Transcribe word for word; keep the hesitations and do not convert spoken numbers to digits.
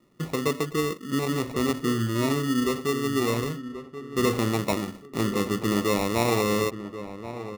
El dato que no me suena así muy lejos del lugar, pero son montañas. Entonces tienes que hablar